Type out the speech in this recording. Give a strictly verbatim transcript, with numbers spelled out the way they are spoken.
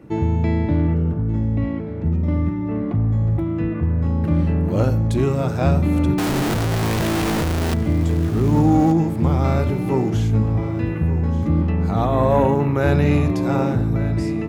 What do I have to do to prove my devotion? How many times